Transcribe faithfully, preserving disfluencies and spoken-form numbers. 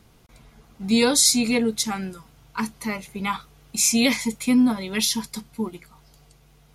Dios sigue luchando hasta el final y sigue asistiendo a diversos actos públicos.